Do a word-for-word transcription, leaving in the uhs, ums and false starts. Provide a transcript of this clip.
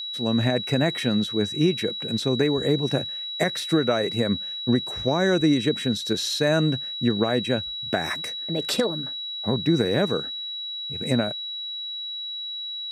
Muslim had connections with Egypt, and so they were able to extradite him, require the Egyptians to send Urijah back. And they kill him. Oh, do they ever? In a